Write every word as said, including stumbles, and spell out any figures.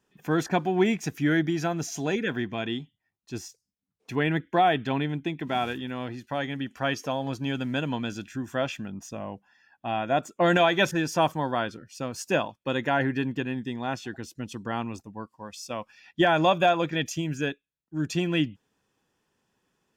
First couple weeks, if U A B's on the slate, everybody, just Dwayne McBride, don't even think about it. You know, he's probably going to be priced almost near the minimum as a true freshman. So uh, that's, or no, I guess he's a sophomore riser. So still, but a guy who didn't get anything last year because Spencer Brown was the workhorse. So yeah, I love that, looking at teams that routinely